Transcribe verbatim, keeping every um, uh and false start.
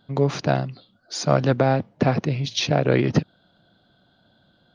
گفتم سال بعد تحت هیچ شرایطی